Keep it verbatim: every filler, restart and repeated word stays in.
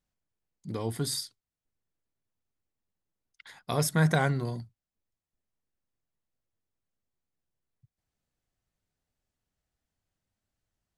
ده اوفيس. اه سمعت عنه اه.